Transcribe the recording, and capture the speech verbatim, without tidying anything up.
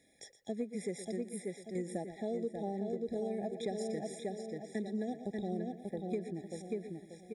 of existence is upheld upon the pillar of justice and not upon forgiveness.